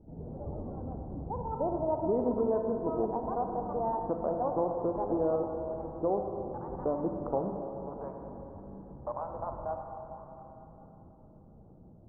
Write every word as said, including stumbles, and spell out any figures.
Wenige Dinge sind so gut. Ich habe eigentlich gehofft, dass der Jost da mitkommt.